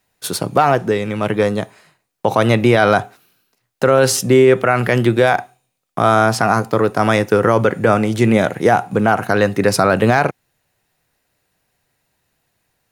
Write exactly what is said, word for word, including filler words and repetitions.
susah banget deh ini marganya. Pokoknya dia lah. Terus diperankan juga uh, sang aktor utama yaitu Robert Downey Junior Ya, benar, kalian tidak salah dengar.